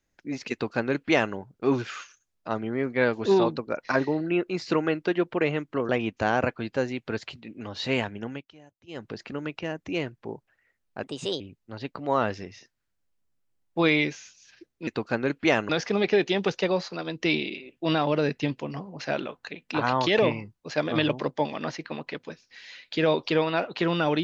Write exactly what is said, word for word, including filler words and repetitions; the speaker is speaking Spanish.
Es que tocando el piano, uf, a mí me hubiera gustado Uh, tocar algún i- instrumento, yo por ejemplo, la guitarra, cositas así, pero es que yo- no sé, a mí no me queda tiempo, es que no me queda tiempo. A ti sí. ti, no sé cómo haces, Pues que tocando el piano. no es que no me quede tiempo, es que hago solamente una hora de tiempo, ¿no? O sea, lo que, lo que Ah, ok. quiero, o sea, me, me lo Ajá. propongo, ¿no? Así como que pues quiero, quiero una, quiero una horita